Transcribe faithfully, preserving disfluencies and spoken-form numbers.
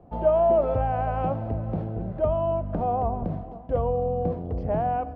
Don't laugh, don't cough, don't tap.